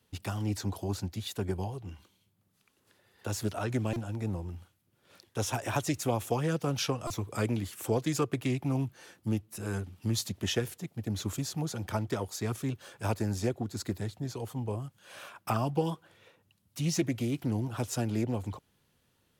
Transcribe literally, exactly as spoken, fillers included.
ich gar nie zum großen Dichter geworden. Das wird allgemein angenommen. Das er hat sich zwar vorher dann schon, also eigentlich vor dieser Begegnung mit äh, Mystik beschäftigt, mit dem Sufismus, er kannte auch sehr viel, er hatte ein sehr gutes Gedächtnis offenbar, aber diese Begegnung hat sein Leben auf den Kopf